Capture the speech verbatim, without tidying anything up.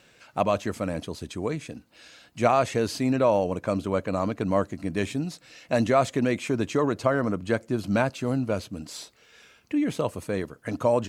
about your financial situation. Josh has seen it all when it comes to economic and market conditions, and Josh can make sure that your retirement objectives match your investments. Do yourself a favor and call